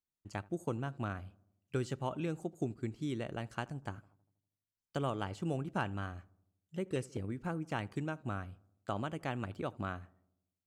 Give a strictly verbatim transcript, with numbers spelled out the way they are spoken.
จากผู้คนมากมายโดยเฉพาะเรื่องควบคุมพื้นที่และร้านค้าต่างๆตลอดหลายชั่วโมงที่ผ่านมาได้เกิดเสียงวิพากษ์วิจารณ์ขึ้นมากมายต่อมาตรการใหม่ที่ออกมา